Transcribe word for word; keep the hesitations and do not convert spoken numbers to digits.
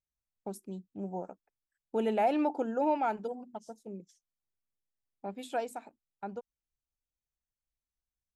حسني مبارك، وللعلم كلهم عندهم محطات في المترو، مفيش رئيس أح- عندهم